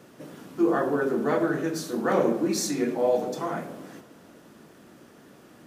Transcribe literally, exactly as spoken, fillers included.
who are where the rubber hits the road, we see it all the time.